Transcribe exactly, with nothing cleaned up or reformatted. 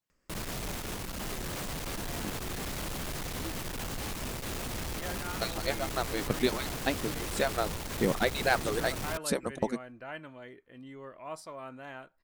Thằng em đang làm về vật liệu anh, anh thử xem là kiểu anh đi làm rồi anh xem nó có cái